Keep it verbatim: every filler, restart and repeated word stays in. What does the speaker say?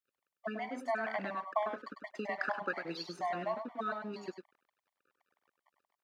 Hindistan and an part of the Katia Company, which is a number one music